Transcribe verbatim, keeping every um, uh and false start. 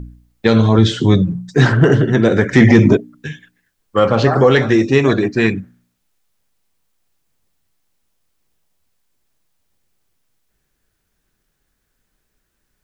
يا نهار اسود لا ده كتير جدا. ما فعشان كده بقول لك دقيقتين ودقيقتين.